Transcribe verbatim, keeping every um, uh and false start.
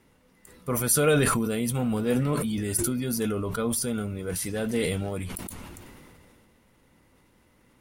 Profesora de Judaísmo Moderno y de Estudios del Holocausto en la Universidad de Emory.